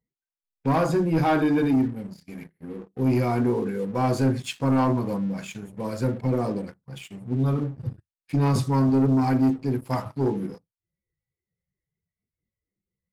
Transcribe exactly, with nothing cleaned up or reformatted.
Bazen ihalelere girmemiz gerekiyor. O ihale oluyor. Bazen hiç para almadan başlıyoruz. Bazen para alarak başlıyoruz. Bunların finansmanları, maliyetleri farklı oluyor.